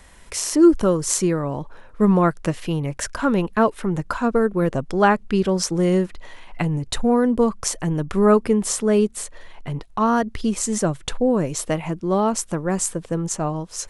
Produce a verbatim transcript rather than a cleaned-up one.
"Xutho, Cyril," remarked the phoenix, coming out from the cupboard where the black beetles lived, and the torn books and the broken slates and odd pieces of toys that had lost the rest of themselves.